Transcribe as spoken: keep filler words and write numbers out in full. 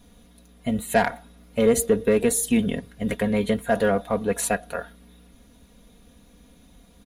In fact, it is the biggest union in the Canadian federal public sector.